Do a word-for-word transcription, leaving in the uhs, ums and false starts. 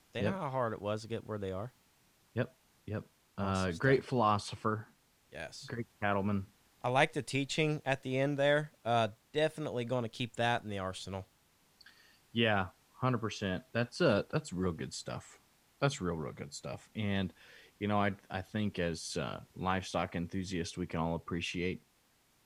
They yep. know how hard it was to get where they are. Yep, yep. Awesome uh, great philosopher. Yes. Great cattleman. I like the teaching at the end there. Uh, definitely going to keep that in the arsenal. Yeah, one hundred percent. That's uh, that's real good stuff. That's real, real good stuff. And, you know, I I think as uh, livestock enthusiasts, we can all appreciate